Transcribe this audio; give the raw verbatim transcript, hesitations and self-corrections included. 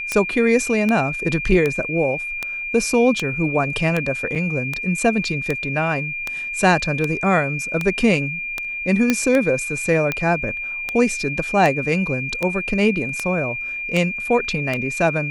So curiously enough, it appears that Wolfe, the soldier who won Canada for England in seventeen fifty-nine, sat under the arms of the King, in whose service the sailor Cabot hoisted the flag of England over Canadian soil in fourteen ninety-seven.